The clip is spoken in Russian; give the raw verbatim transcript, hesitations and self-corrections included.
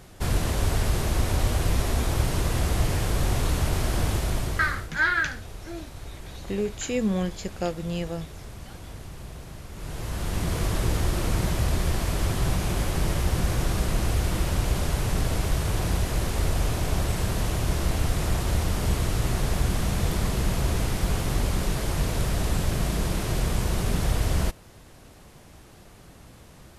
Включи мультик Огниво.